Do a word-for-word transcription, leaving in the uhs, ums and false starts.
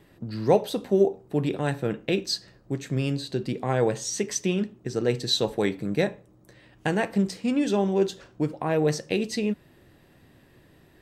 drop support for the iPhone eight, which means that the i O S sixteen is the latest software you can get. And that continues onwards with i O S eighteen.